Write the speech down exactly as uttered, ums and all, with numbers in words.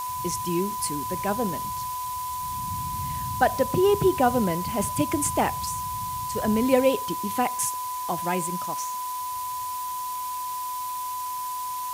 is due to the government. But the P A P government has taken steps to ameliorate the effects of rising costs.